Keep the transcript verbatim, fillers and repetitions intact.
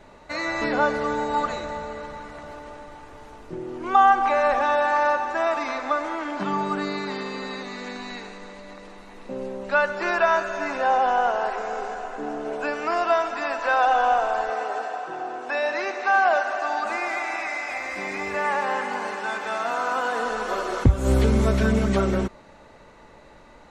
हजूरी मांगे है तेरी मंजूरी, गजरा सियाही दिन रंग जाए तेरी कसूरी, रैन लगाए मन मगन मन